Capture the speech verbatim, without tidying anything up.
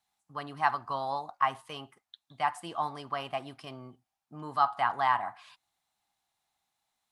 when you have a goal, I think that's the only way that you can move up that ladder.